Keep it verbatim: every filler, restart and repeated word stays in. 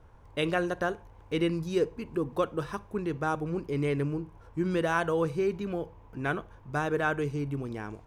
e ngal natal eɗen jiya ɓiɗɗo goɗɗo hakkude baba mum e nene mum yummiraɗo o heedimo nano babiraɗo heedimo ñaamo